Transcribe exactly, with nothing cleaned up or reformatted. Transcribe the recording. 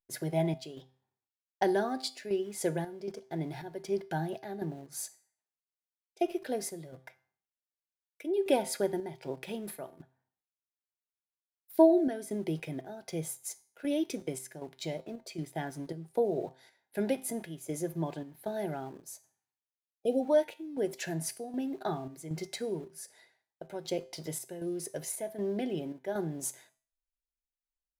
with energy. A large tree surrounded and inhabited by animals. Take a closer look. Can you guess where the metal came from? Four Mozambican artists created this sculpture in two thousand four from bits and pieces of modern firearms. They were working with transforming arms into tools, a project to dispose of seven million guns